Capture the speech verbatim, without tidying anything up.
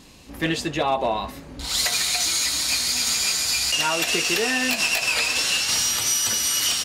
Finish the job off. Now we kick it in.